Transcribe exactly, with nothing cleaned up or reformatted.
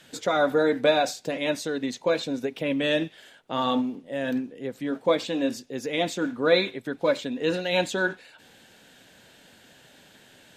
Let's try our very best to answer these questions that came in. Um, and if your question is, is answered, great. If your question isn't answered,